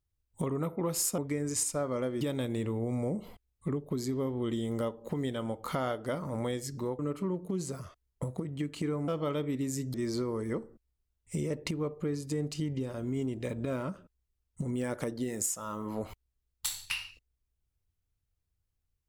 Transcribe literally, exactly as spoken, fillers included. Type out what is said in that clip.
Olunaku lwa Ssamugenzi Ssaabalabi Janani Luwumu lukuzibwa buli nga kkumi na mukaaga omwezi gw'okuno tulukuza okujjukira Ssaabalabirizi oyo eyattibwa Pulezidenti Idi Amin Dada mu myaka gy'ensanvu.